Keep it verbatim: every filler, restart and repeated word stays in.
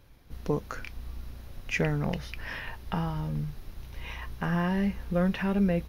book journals. Um, I learned how to make